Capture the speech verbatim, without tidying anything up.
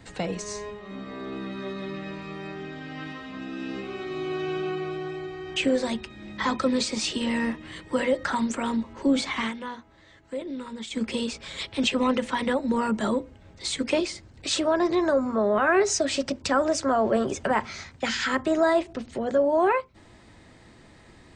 face. She was like, how come this is here? Where did it come from? Who's Hannah? Written on the suitcase. And she wanted to find out more about the suitcase. She wanted to know more so she could tell the Small Wings about the happy life before the war.